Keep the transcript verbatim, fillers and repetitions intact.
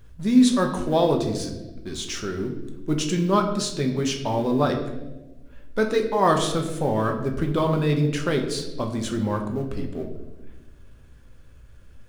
These are qualities, it is true, which do not distinguish all alike, but they are so far the predominating traits of these remarkable people.